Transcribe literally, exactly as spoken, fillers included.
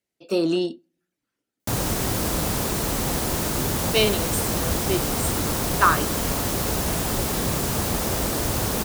te lì. Benissimo, benissimo. Dai.